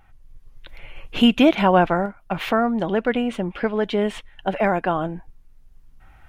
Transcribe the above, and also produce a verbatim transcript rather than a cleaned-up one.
He did, however, affirm the liberties and privileges of Aragon.